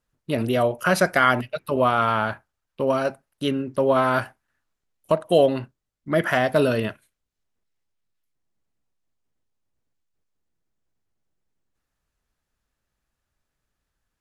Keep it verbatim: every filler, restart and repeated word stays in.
อย่างเดียวข้าราชการเนี่ยก็ตัวตัวกินตัวคดโกงไม่แพ้กันเลยเนี่ย